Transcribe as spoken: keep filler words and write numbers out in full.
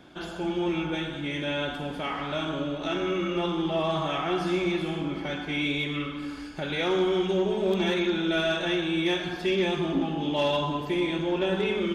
جاءتكم البينات فاعلموا أن الله عزيز حكيم هل ينظرون إلا أن يأتيهم الله في ظلل